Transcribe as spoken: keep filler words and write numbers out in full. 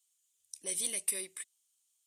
La ville accueille plus